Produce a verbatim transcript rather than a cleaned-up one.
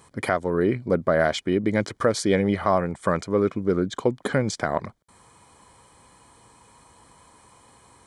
The cavalry, led by Ashby, began to press the enemy hard in front of a little village called Kernstown.